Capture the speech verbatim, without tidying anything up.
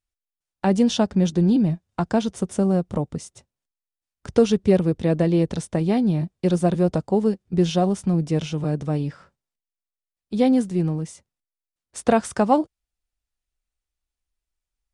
Один шаг между ними окажется целая пропасть. Кто же первый преодолеет расстояние и разорвет оковы, безжалостно удерживая двоих? Я не сдвинулась. Страх сковал